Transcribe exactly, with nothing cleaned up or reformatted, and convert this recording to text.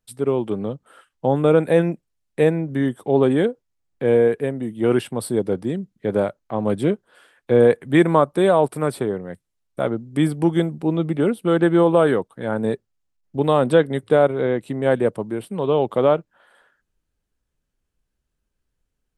olduğunu, onların en en büyük olayı, e, en büyük yarışması ya da diyeyim ya da amacı e, bir maddeyi altına çevirmek. Tabii biz bugün bunu biliyoruz. Böyle bir olay yok. Yani bunu ancak nükleer e, kimya ile yapabilirsin. O da o kadar